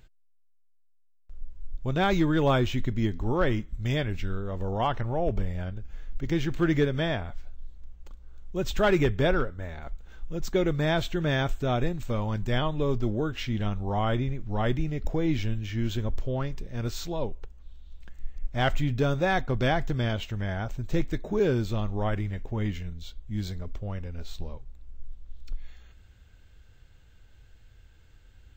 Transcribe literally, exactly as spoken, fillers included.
Well, now you realize you could be a great manager of a rock and roll band because you're pretty good at math. Let's try to get better at math. Let's go to master math dot info and download the worksheet on writing, writing equations using a point and a slope. After you've done that, go back to MasterMath and take the quiz on writing equations using a point and a slope.